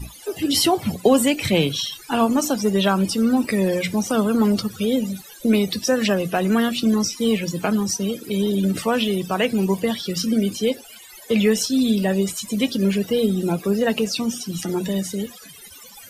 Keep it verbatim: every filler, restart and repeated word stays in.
Impulsion pour oser créer. Alors moi, ça faisait déjà un petit moment que je pensais à ouvrir mon entreprise, mais toute seule, j'avais pas les moyens financiers, je n'osais pas me lancer. Et une fois, j'ai parlé avec mon beau-père qui est aussi du métier, et lui aussi, il avait cette idée qui me jetait, et il m'a posé la question si ça m'intéressait.